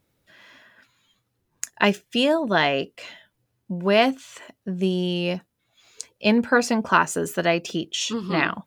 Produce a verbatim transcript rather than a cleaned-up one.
I feel like with the in-person classes that I teach mm-hmm. now,